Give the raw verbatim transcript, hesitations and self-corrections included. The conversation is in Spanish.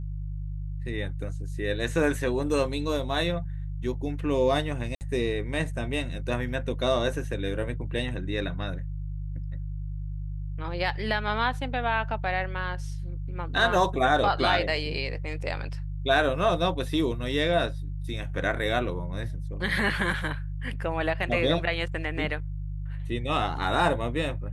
Sí, entonces, sí, el, eso del segundo domingo de mayo, yo cumplo años en este mes también, entonces a mí me ha tocado a veces celebrar mi cumpleaños el Día de la Madre. No, ya, la mamá siempre va a acaparar más, ma- Ah, más, no, claro, spotlight claro, sí. allí, definitivamente. Claro, no, no, pues sí, uno llega sin esperar regalo, como dicen, solo. Como la gente Más que bien, cumple años en sí, enero. sí, no, a, a dar, más bien, pues.